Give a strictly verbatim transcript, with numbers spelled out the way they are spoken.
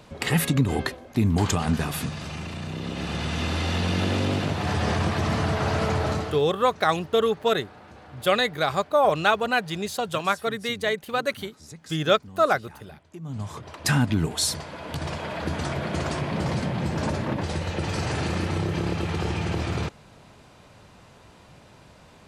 Kräftigen Ruck, den Motor anwerfen. Store counter उपरे जणे ग्राहक अनाबना जिनिस जमा करि देई जाइथिबा देखि विरक्त लागुथिला। Immer noch tadellos.